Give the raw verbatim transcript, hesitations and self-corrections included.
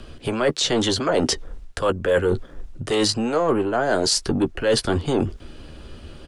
He might change his mind, thought Beryl. There is no reliance to be placed on him.